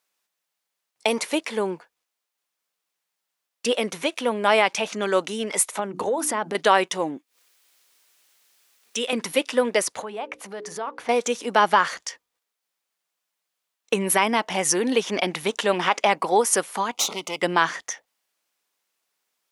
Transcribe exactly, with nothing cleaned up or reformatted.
Entwicklung. Die Entwicklung neuer Technologien ist von großer Bedeutung. Die Entwicklung des Projekts wird sorgfältig überwacht. In seiner persönlichen Entwicklung hat er große Fortschritte gemacht.